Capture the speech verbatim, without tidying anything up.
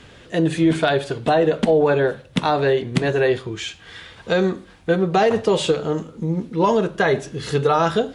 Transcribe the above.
En de vierhonderdvijftig, beide all-weather A W met regenhoes. Um, we hebben beide tassen een langere tijd gedragen.